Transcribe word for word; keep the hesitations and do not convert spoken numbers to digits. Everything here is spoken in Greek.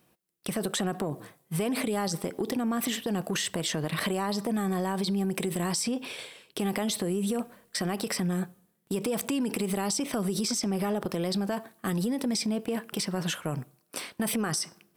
Και θα το ξαναπώ, δεν χρειάζεται ούτε να μάθεις ούτε να ακούσεις περισσότερα. Χρειάζεται να αναλάβεις μια μικρή δράση και να κάνεις το ίδιο ξανά και ξανά. Γιατί αυτή η μικρή δράση θα οδηγήσει σε μεγάλα αποτελέσματα αν γίνεται με συνέπεια και σε βάθος χρόνου. Να θυμάσαι,